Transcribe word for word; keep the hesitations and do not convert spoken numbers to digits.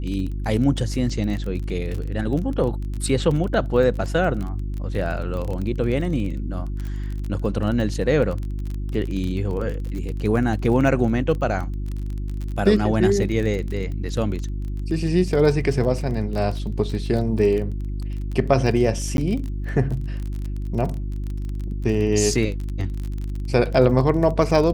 Y hay mucha ciencia en eso, y que en algún punto, si eso muta, puede pasar, ¿no? O sea, los honguitos vienen y no, nos controlan el cerebro. Y, y dije, qué buena, qué buen argumento para, para sí, una buena sí. serie de, de, de zombies. Sí, sí, sí, ahora sí que se basan en la suposición de qué pasaría si, ¿no? De, sí. O sea, a lo mejor no ha pasado,